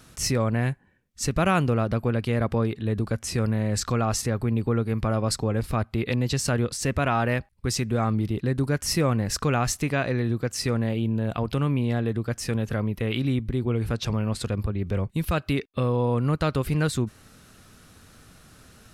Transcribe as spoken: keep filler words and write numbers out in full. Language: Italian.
separandola da quella che era poi l'educazione scolastica, quindi quello che imparava a scuola. Infatti è necessario separare questi due ambiti, l'educazione scolastica e l'educazione in autonomia, l'educazione tramite i libri, quello che facciamo nel nostro tempo libero. Infatti ho notato fin da subito